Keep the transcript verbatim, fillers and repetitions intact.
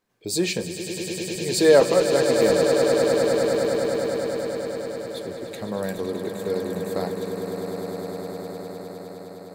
Position. You can see our boat back again. So we could come around a little bit further, in fact.